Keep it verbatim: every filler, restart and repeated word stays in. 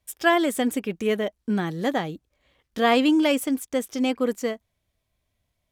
Extra lessons കിട്ടിയത് നല്ലതായി. Driving licence ടെസ്റ്റിനെക്കുറിച്ച്